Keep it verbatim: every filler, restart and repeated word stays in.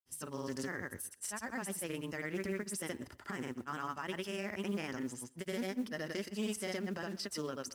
desserts. Start by saving thirty-three percent of the prime on all body care and candles. Then the fifteen stem bunch of tulips